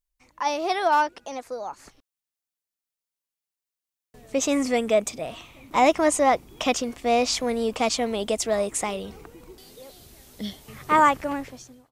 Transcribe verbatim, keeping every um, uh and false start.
I hit a rock and it flew off. Fishing's been good today. I like most about catching fish. When you catch them, it gets really exciting. I like going fishing.